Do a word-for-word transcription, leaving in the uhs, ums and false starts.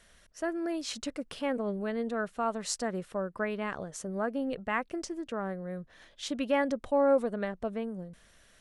Suddenly, she took a candle and went into her father's study for a great atlas, and lugging it back into the drawing room, she began to pore over the map of England.